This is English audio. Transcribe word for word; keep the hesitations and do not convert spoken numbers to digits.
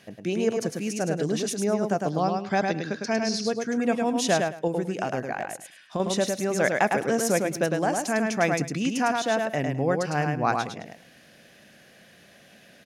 and being able to feast on a delicious meal without the long prep and cook times is what drew me to Home Chef over the other guys. Home Chef's meals are effortless, so I can spend less time trying to be Top Chef and more time watching it.